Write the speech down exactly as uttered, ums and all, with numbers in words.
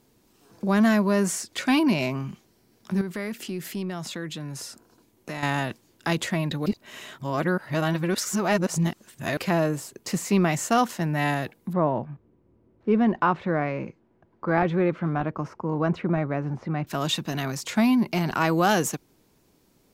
When I was training, there were very few female surgeons that I trained with. Because to see myself in that role, even after I graduated from medical school, went through my residency, my fellowship, and I was trained, and I was